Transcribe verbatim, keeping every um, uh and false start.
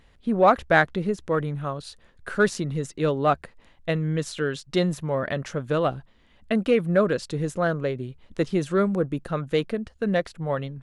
He walked back to his boarding house, cursing his ill luck and Messrs. Dinsmore and Travilla, and gave notice to his landlady that his room would become vacant the next morning.